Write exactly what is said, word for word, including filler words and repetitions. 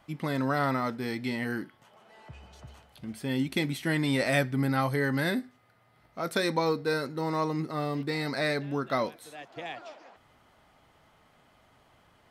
He playing around out there getting hurt. You know what I'm saying? You can't be straining your abdomen out here, man. I'll tell you about that, doing all them um, damn ab workouts.